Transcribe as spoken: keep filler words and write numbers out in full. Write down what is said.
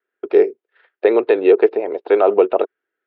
Porque tengo entendido que este semestre no has vuelto a